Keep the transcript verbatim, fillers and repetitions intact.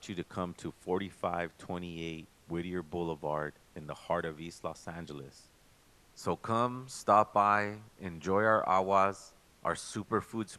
you to come to forty-five twenty-eight Whittier Boulevard in the heart of East Los Angeles. So come, stop by, enjoy our aguas, our superfood